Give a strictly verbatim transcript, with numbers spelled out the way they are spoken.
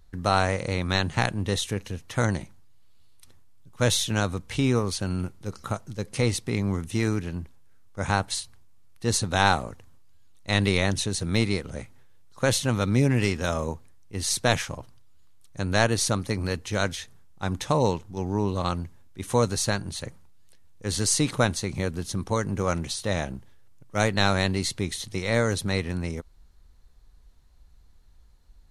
by a Manhattan district attorney. The question of appeals and the the case being reviewed and perhaps disavowed, and he answers immediately. The question of immunity, though, is special, and that is something that Judge, I'm told, will rule on before the sentencing. There's a sequencing here that's important to understand. Right now, Andy speaks to the errors made in the